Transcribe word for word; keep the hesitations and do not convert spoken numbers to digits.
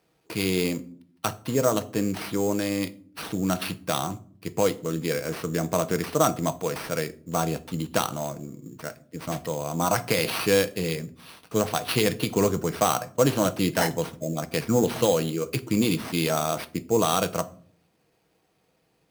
che attira l'attenzione su una città, che poi, voglio dire, adesso abbiamo parlato di ristoranti, ma può essere varie attività, no? Cioè, io sono andato a Marrakech e cosa fai? Cerchi quello che puoi fare. Quali sono le attività che posso fare a Marrakech? Non lo so io, e quindi inizi a spippolare tra